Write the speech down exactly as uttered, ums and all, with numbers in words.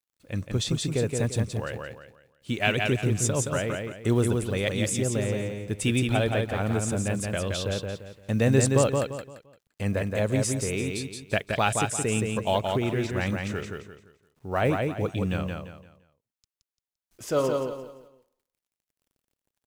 and pushing to get attention for it. He advocated for himself, right? It was the play at U C L A, the T V pilot that got him the Sundance Fellowship, and then this book. And at every stage, that classic saying for all creators rang true. Write what you know. So,